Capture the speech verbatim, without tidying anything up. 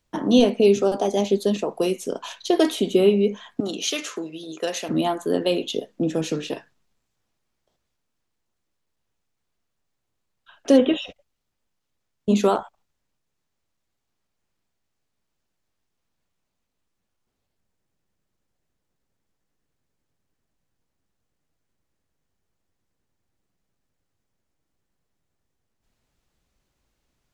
你也可以说大家是遵守规则，这个取决于你是处于一个什么样子的位置，你说是不是？对，就是你说。